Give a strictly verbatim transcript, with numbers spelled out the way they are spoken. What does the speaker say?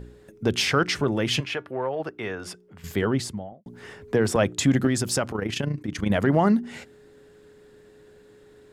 The church relationship world is very small. There's like two degrees of separation between everyone.